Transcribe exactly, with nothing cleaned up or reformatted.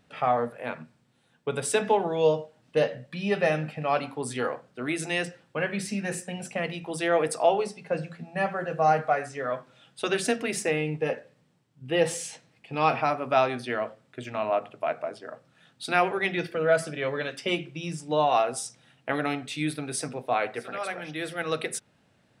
power of m, with a simple rule that b of m cannot equal zero. The reason is, whenever you see this things can't equal zero, it's always because you can never divide by zero. So they're simply saying that this cannot have a value of zero because you're not allowed to divide by zero. So now what we're going to do for the rest of the video, we're going to take these laws and we're going to use them to simplify different expressions. So what I'm going to do is we're going to look at